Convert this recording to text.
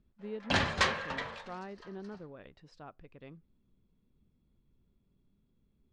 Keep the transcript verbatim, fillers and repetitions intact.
The administration tried in another way to stop picketing.